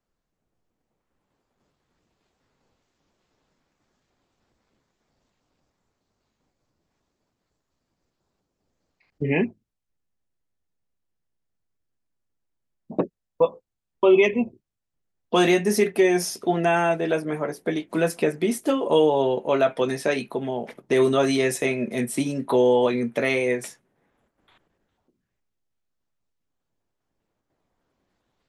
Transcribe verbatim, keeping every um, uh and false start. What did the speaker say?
Ujú. Po- ¿Podrías, de- podrías decir que es una de las mejores películas que has visto o, o la pones ahí como de uno a diez en, en cinco, en tres?